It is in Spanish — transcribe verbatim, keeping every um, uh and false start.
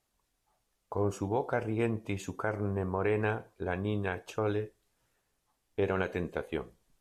con su boca riente y su carne morena, la Nina Chole era una tentación.